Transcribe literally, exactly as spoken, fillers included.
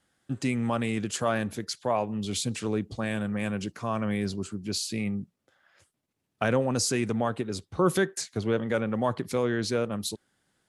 printing money to try and fix problems or centrally plan and manage economies, which we've just seen. I don't want to say the market is perfect because we haven't got into market failures yet. I'm still